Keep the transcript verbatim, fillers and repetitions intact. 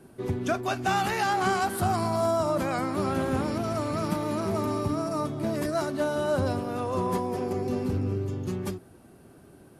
Yo contaré a las horas que dañaron.